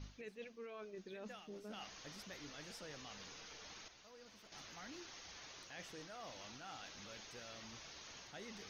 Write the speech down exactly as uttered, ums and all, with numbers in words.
Nedir bro nedir aslında? What's up? I just met you. I just saw your mommy. Oh, you're looking for uh, Marnie? Actually, no, I'm not. But um, how you doing?